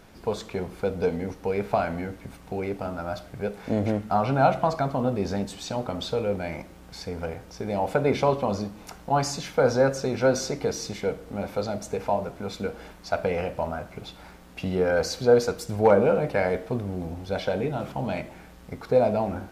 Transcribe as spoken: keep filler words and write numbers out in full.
c'est pas ce que vous faites de mieux. Vous pourriez faire mieux, puis vous pourriez prendre la masse plus vite. Mm-hmm. En général, je pense que quand on a des intuitions comme ça, là, ben, c'est vrai. T'sais, on fait des choses, puis on se dit, ouais, si je faisais, je sais que si je me faisais un petit effort de plus, là, ça paierait pas mal plus. Puis euh, si vous avez cette petite voix-là là, qui n'arrête pas de vous, vous achaler, dans le fond, ben, écoutez-la donc. Là.